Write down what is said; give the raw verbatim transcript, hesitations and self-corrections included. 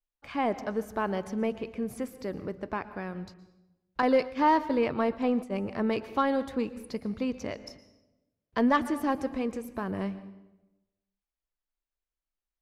head of the spanner to make it consistent with the background. I look carefully at my painting and make final tweaks to complete it. And that is how to paint a spanner.